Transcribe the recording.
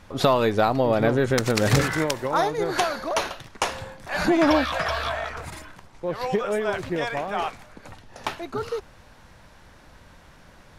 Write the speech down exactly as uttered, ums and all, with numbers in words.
What's all these ammo and everything for me? I ain't even got a gun. What's it left? Get it done. Hey, Gundy.